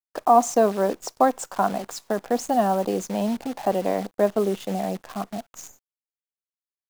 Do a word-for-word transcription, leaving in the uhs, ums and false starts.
also wrote sports comics for Personality's main competitor, Revolutionary Comics.